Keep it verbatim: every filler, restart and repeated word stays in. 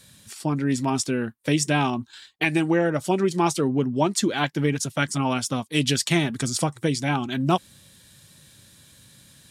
Flundery's monster face down, and then where the Flundery's monster would want to activate its effects and all that stuff, it just can't because it's fucking face down, and nothing.